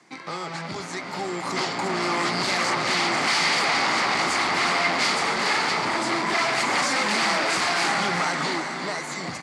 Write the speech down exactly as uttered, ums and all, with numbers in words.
Muzyku chrukują nie ma